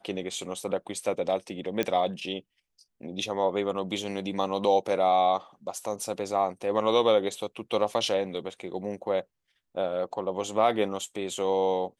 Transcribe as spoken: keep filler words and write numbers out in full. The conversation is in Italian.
che sono state acquistate ad alti chilometraggi, diciamo, avevano bisogno di manodopera abbastanza pesante, manodopera che sto tuttora facendo, perché comunque eh, con la Volkswagen ho speso